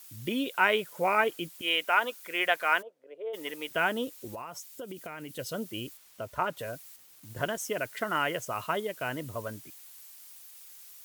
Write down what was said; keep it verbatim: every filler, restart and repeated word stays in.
D ऐ Y इत्येतानि क्रीडकानि गृहे निर्मितानि वास्तविकानि च सन्ति तथा च धनस्य रक्षणाय साहाय्यकानि भवन्ति